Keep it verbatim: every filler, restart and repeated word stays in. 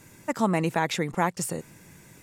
ethical manufacturing practices.